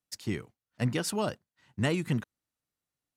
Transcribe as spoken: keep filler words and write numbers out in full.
Q. And guess what? Now you can